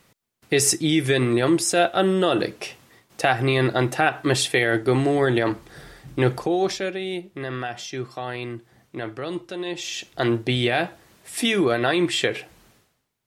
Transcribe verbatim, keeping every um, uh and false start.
Is even liomsa an nolik, tahnian an atmosphere gomorlium, na koshari, na mashuchain, na bruntanish, an bia, few an aimshir.